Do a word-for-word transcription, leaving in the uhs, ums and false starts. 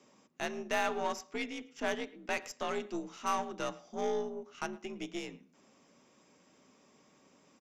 And there was pretty tragic backstory to how the whole hunting began.